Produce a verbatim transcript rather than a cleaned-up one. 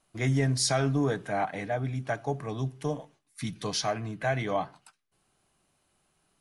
Gehien saldu eta erabilitako produktu fitosanitarioa.